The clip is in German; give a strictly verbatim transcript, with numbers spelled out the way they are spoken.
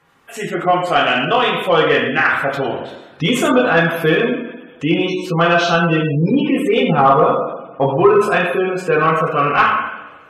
Herzlich willkommen zu einer neuen Folge Nachvertont. Diesmal mit einem Film, den ich zu meiner Schande nie gesehen habe, obwohl es ein Film ist, der neunzehnhundertneunundachtzig